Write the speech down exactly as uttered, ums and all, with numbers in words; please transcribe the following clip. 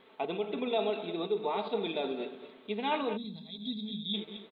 அது மட்டும் இல்லாமல் இது வந்து வாசம் இல்லாதது. இதனால் வந்து இந்த ஹைட்ரஜனில் டி